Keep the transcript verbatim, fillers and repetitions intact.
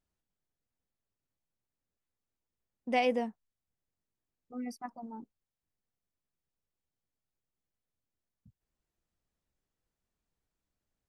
ده ايه ده؟ عمري ما سمعت عنه.